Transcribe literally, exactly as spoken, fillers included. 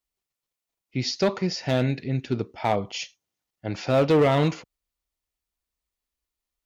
He stuck his hand into the pouch and felt around